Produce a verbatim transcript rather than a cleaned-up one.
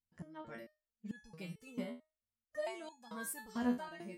करना पड़े। ऋतु कहती है, कई लोग वहां से भारत आ रहे